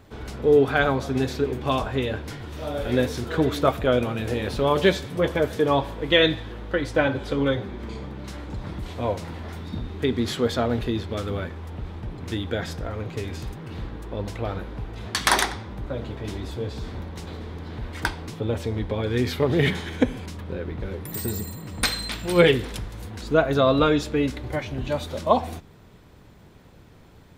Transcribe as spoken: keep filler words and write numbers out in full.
all housed in this little part here, and there's some cool stuff going on in here. So I'll just whip everything off. Again, pretty standard tooling. Oh, P B Swiss Allen keys, by the way, the best Allen keys on the planet. Thank you, P B Swiss, for letting me buy these from you. There we go. This is a, whee. So that is our low speed compression adjuster off.